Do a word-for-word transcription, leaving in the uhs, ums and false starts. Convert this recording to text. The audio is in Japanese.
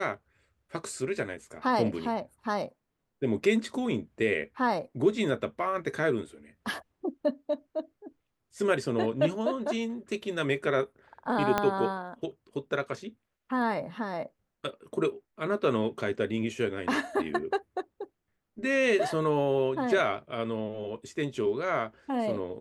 ファックスするじゃないですか、はい、本部に。はい、はい。でも、現地行員って、はい。ごじになったらバーンって帰るんですよね。つまり、その、日本人的な目から見ると、こう、あほ、ほったらかしあ、はい、はい。あ、これ、あなたの書いた稟議書じゃないのっていう。で、その、はい、じゃあ、あの、支店長が、はい。その、